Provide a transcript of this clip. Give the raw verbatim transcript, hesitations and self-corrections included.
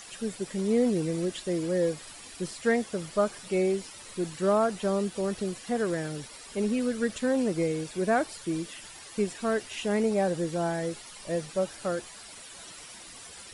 which was the communion in which they lived. The strength of Buck's gaze would draw John Thornton's head around, and he would return the gaze without speech, his heart shining out of his eyes as Buck's heart